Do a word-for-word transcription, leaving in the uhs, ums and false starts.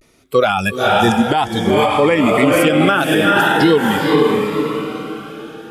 del dibattito, della polemica infiammata in questi giorni